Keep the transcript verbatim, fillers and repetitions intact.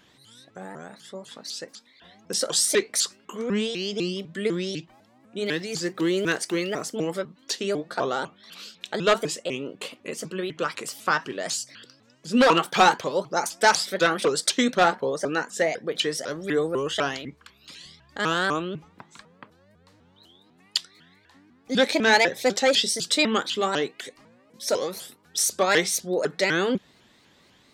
uh, four, five, six. The sort of six greeny, bluey. You know, these are green, that's green, that's more of a teal colour. I love this ink. It's a bluey black, it's fabulous. There's not enough purple, that's that's for damn sure. There's two purples and that's it, which is a real, real shame. Um, looking at it, Flirtatious is too much like sort of Spice watered down.